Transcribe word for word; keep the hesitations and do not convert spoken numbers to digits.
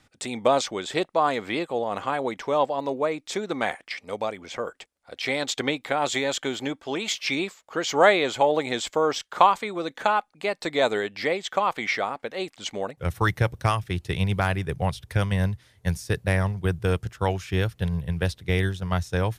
The team bus was hit by a vehicle on Highway twelve on the way to the match. Nobody was hurt. A chance to meet Kosciuszko's new police chief. Chris Ray is holding his first Coffee with a Cup get-together at Jay's Coffee Shop at eighth this morning. A free cup of coffee to anybody that wants to come in and sit down with the patrol shift and investigators and myself